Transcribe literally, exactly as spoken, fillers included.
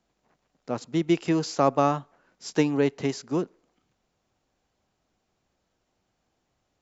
Does B B Q Sambal Sting Ray taste good?